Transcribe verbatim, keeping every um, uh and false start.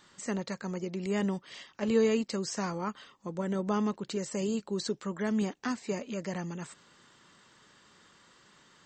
anataka majadiliano aliyoyaita usawa wa Bwana Obama kutia sahihi kuhusu programu ya afya ya gharama nafuu.